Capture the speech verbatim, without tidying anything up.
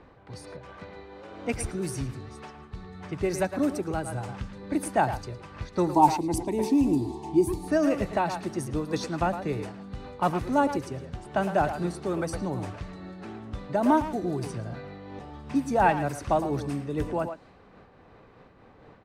Пускай. Эксклюзивность. Теперь закройте глаза. Представьте, что в вашем распоряжении есть целый этаж пятизвездочного отеля, а вы платите стандартную стоимость номера. Дома у озера, идеально расположены недалеко от